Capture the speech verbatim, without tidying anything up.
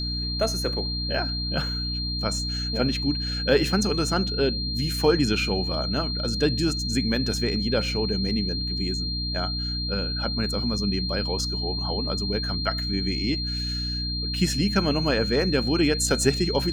Das ist der Punkt. Ja, ja. Passt. Ja. Fand ich gut. Äh, ich fand es auch interessant, äh, wie voll diese Show war. Ne? Also da, dieses Segment, das wäre in jeder Show der Main Event gewesen. Ja? Äh, hat man jetzt auch immer so nebenbei rausgehauen. Also Welcome Back W W E. Und Keith Lee kann man nochmal erwähnen, der wurde jetzt tatsächlich offiziell